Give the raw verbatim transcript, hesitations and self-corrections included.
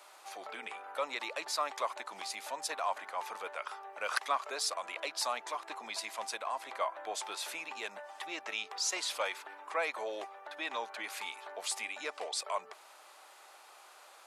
Voldoen nie, kan jy die Uitsaai Klagtekommissie van Suid-Afrika verwittig. Rig klagtes aan die Uitsaai Klagtekommissie van Suid-Afrika, posbus vier een twee drie ses vyf, Craig Hall twee nul twee vier of stuur die e-pos aan